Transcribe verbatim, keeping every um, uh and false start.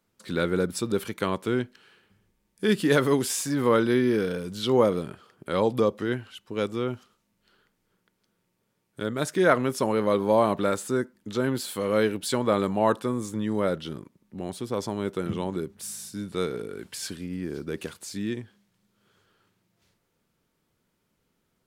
qu'il avait l'habitude de fréquenter et qui avait aussi volé euh, dix jours avant. Euh, hold-upé, je pourrais dire. Euh, masqué et armé de son revolver en plastique, James fera éruption dans le Martin's New Agent. Bon, ça, ça semble être un genre de petite euh, épicerie euh, de quartier.